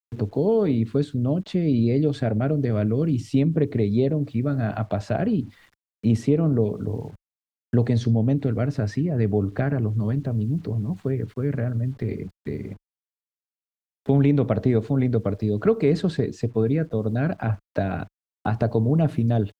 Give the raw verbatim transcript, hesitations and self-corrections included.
tocó y fue su noche y ellos se armaron de valor y siempre creyeron que iban a, a pasar y hicieron lo, lo, lo que en su momento el Barça hacía, de volcar a los noventa minutos, ¿no? Fue, fue realmente, este, fue un lindo partido, fue un lindo partido. Creo que eso se, se podría tornar hasta, hasta como una final,